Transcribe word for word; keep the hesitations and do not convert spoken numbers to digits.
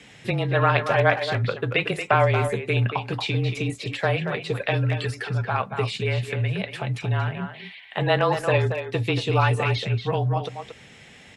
in the right direction, but the biggest barriers have been opportunities to train, which have only just come about this year for me at twenty-nine, and then also the visualization of role models.